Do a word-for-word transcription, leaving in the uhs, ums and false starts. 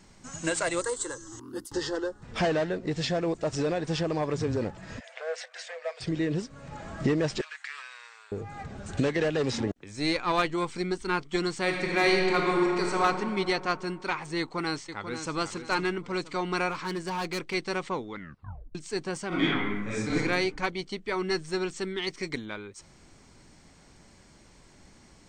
ነፃ ሊወጣ ይችላል የተሻለ ኃይል አለን የተሻለ ወጣት ይዘናል የተሻለ ማህበረሰብ ይዘናል ለስድስት ወይም ለአምስት ሚሊዮን ህዝብ የሚያስጨንቅ ነገር ያለ አይመስልኝ እዚ አዋጅ ወፍሪ መጽናት ጆኖሳይድ ትግራይ ከበውልቀ ሰባትን ሚዲያታትን ጥራህ ዘይኮነስ ከበሰባ ስልጣንን ፖለቲካው መራርሃን ዘሀገር ከይተረፈውን ግልጽ ተሰሚዑ ትግራይ ካብ ኢትዮጵያውነት ዝብል ስምዒት ክግላል